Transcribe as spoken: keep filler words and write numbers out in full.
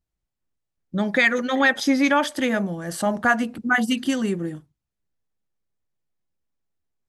Não quero, não é preciso ir ao extremo, é só um bocado de- mais de equilíbrio.